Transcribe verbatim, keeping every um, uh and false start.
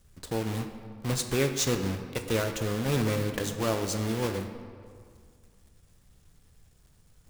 told me, must bear children if they are to remain married as well as in the order.